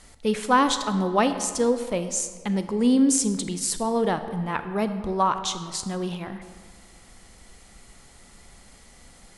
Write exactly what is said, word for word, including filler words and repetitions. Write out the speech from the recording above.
They flashed on the white, still face, and the gleams seemed to be swallowed up in that red blotch in the snowy hair.